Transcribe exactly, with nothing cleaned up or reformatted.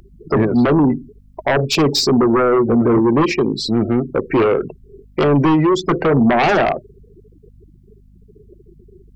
Yes. Many objects in the world and their relations mm-hmm. appeared. And they used the term Maya